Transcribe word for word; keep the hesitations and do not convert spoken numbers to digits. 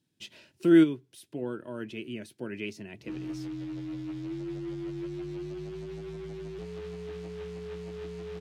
through sport or you know sport adjacent activities.